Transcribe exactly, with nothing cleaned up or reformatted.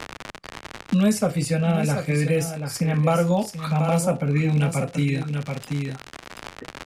No es aficionada no es al ajedrez, aficionada al ajedrez, sin embargo, sin jamás embargo, ha perdido una partida. Una partida.